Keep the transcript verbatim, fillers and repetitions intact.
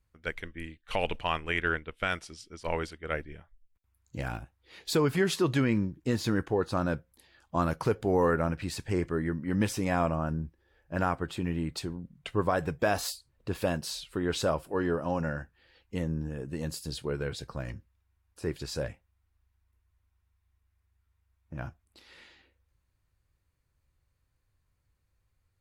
that can be called upon later in defense is, is always a good idea. Yeah. So if you're still doing incident reports on a on a clipboard, on a piece of paper, you're you're missing out on an opportunity to to provide the best defense for yourself or your owner in the, the instance where there's a claim. Safe to say. Yeah.